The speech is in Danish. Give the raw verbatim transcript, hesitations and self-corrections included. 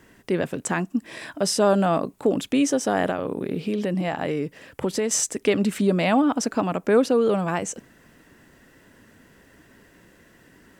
Det er i hvert fald tanken. Og så når koen spiser, så er der jo hele den her øh, proces gennem de fire maver, og så kommer der bøvser ud undervejs.